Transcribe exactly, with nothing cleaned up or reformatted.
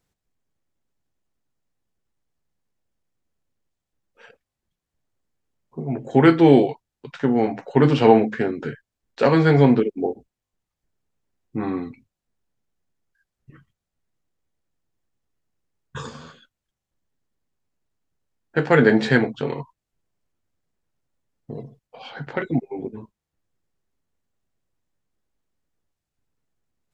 그리고 뭐 고래도 어떻게 보면 고래도 잡아먹히는데 작은 생선들은 뭐, 음, 해파리 냉채 먹잖아. 어, 아, 해파리도 먹는구나.